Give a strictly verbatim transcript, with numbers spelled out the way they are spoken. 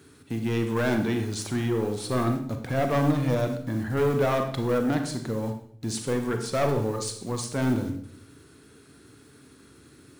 He gave Randy, his three-year-old son, a pat on the head and hurried out to where Mexico, his favorite saddle horse, was standing.